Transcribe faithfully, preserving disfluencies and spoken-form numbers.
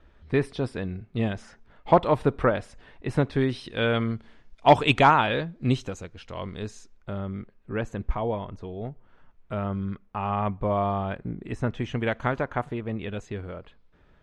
This just in, yes. Hot off the press. Ist natürlich ähm, auch egal, nicht, dass er gestorben ist. Ähm, Rest in Power und so. Ähm, aber ist natürlich schon wieder kalter Kaffee, wenn ihr das hier hört.